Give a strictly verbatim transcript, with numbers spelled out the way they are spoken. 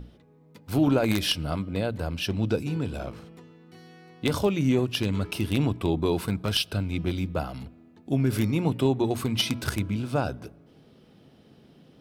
ואולי ישנם בני אדם שמודעים אליו. יכול להיות שהם מכירים אותו באופן פשטני בליבם, ומבינים אותו באופן שטחי בלבד.